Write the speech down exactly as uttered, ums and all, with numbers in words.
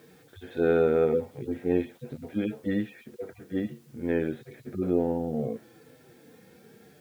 Euh, j'ai fait dans plusieurs pays, je sais pas quel pays, mais je sais que c'est pas dans